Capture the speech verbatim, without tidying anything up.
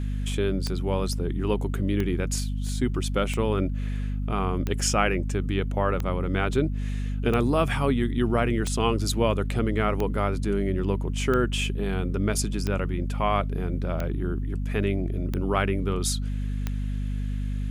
as well as the, your local community. That's super special and um, exciting to be a part of, I would imagine. And I love how you're, you're writing your songs as well. They're coming out of what God is doing in your local church and the messages that are being taught, and uh, you're, you're penning and, and writing those